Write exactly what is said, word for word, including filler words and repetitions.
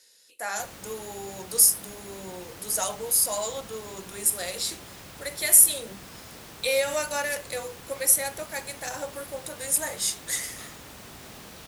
tá? Do, dos, do, dos álbuns solo do, do Slash, porque assim, eu agora eu comecei a tocar guitarra por conta do Slash.